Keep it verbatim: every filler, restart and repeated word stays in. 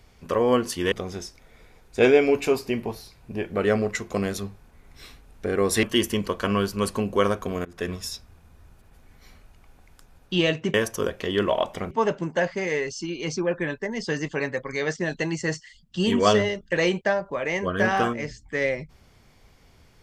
trolls y de... Entonces, sé de muchos tiempos, de, varía mucho con eso. Pero sí, distinto, acá no es, no es con cuerda como en el tenis. Y el tipo... Esto, de aquello, lo otro. ¿El tipo de puntaje sí es igual que en el tenis o es diferente? Porque ves que en el tenis es quince, igual, treinta, cuarenta, cuarenta. este...